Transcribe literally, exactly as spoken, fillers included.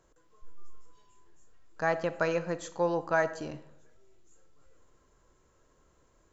катя поехать в школу кати